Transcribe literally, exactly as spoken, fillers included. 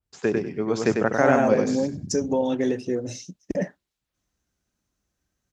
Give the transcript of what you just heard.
Gostei, eu gostei pra caramba. Cara, muito bom aquele filme.